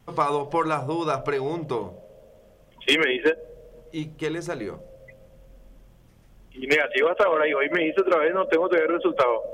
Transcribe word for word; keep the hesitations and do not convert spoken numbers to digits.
Por las dudas, pregunto. Sí, me dice. ¿Y qué le salió? Y negativo hasta ahora, y hoy me dice otra vez, no tengo todavía el resultado.